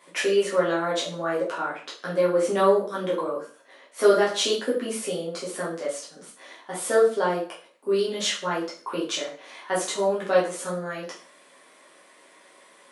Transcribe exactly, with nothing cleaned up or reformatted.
The trees were large and wide apart, and there was no undergrowth, so that she could be seen to some distance, a sylph-like greenish-white creature, as toned by the sunlight